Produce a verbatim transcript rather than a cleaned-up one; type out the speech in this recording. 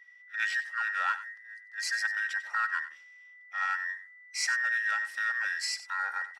Agent Number One, this is a major problem. Um, so many young families are